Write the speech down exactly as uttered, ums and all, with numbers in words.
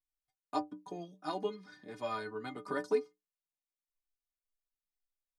Up Call album, if I remember correctly.